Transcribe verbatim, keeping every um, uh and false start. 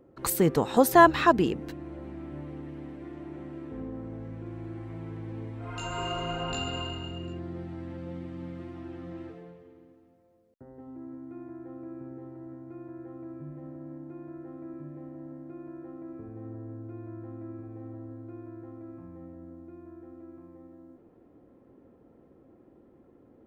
قصة حسام حبيب.